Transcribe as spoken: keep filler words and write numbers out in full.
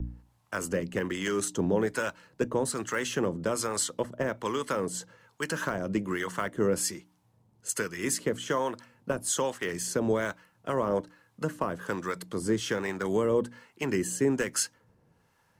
as they can be used to monitor the concentration of dozens of air pollutants with a higher degree of accuracy. Studies have shown that Sofia is somewhere around the five hundredth position in the world in this index.